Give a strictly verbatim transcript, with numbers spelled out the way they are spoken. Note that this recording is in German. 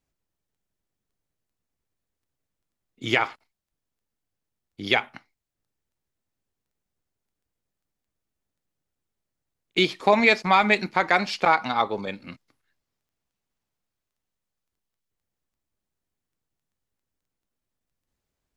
Ja, ja. Ich komme jetzt mal mit ein paar ganz starken Argumenten.